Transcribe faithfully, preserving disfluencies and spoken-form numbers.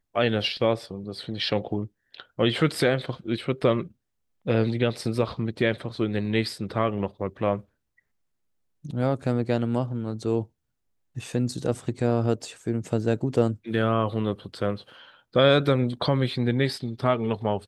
einer Straße und das finde ich schon cool. Aber ich würde dir einfach, ich würde dann ähm, die ganzen Sachen mit dir einfach so in den nächsten Tagen nochmal planen. Ja, können wir gerne machen. Also, ich finde, Südafrika hört sich auf jeden Fall sehr gut an. Ja, hundert Prozent. Daher, dann komme ich in den nächsten Tagen nochmal auf